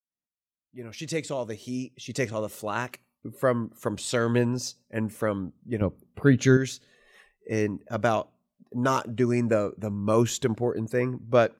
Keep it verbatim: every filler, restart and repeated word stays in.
you know, she takes all the heat. She takes all the flack from from sermons and from, you know, preachers and about not doing the the most important thing. But